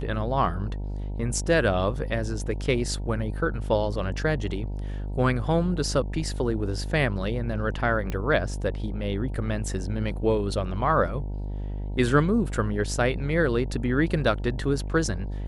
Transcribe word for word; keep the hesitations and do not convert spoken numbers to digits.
and alarmed, instead of, as is the case when a curtain falls on a tragedy, going home to sup peacefully with his family and then retiring to rest that he may recommence his mimic woes on the morrow, is removed from your sight merely to be reconducted to his prison